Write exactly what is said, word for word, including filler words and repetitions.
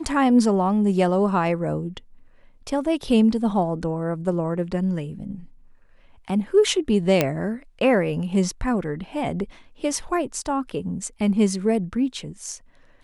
times along the yellow high road, till they came to the hall door of the Lord of Dunlavin. And who should be there, airing his powdered head, his white stockings, and his red breeches,